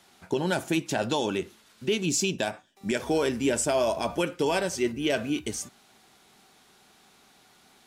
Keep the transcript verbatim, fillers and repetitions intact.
con una fecha doble de visita. Viajó el día sábado a Puerto Varas y el día